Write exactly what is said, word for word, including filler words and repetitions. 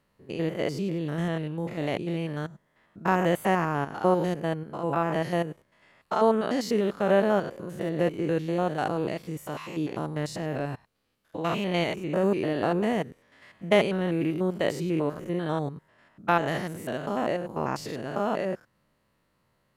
إلى تأجيل المهام الموكلة إلينا بعد ساعة أو غدا أو بعد غد، أو نؤجل القرارات مثل البدء بالرياضة أو الأكل الصحي أو ما شابه. وحين يأتي الدور إلى الأولاد دائما يريدون تأجيل وقت النوم بعد خمس دقائق وعشر دقائق.